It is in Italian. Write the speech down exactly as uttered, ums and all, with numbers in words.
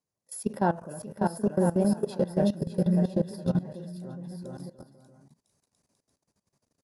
Si calcola che fossero presenti circa centomila persone.